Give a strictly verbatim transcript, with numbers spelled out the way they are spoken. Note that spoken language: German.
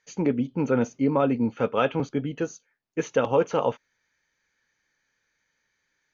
In den Gebieten seines ehemaligen Verbreitungsgebietes ist er heute auf